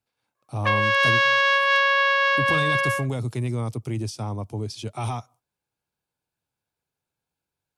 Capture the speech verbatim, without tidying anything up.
Um, tak úplne inak to funguje, ako keď niekto na to príde sám a povie si, že aha,